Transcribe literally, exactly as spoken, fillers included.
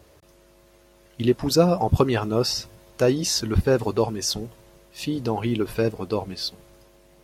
Il épousa en premières noces Thaïs Lefèvre d'Ormesson, fille d'Henri Lefèvre d'Ormesson.